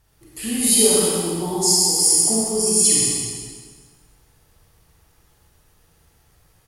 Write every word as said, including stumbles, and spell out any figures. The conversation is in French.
Plusieurs récompenses pour ses compositions.